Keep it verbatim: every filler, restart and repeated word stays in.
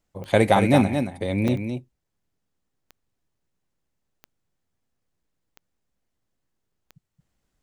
خارج عننا، فاهمني؟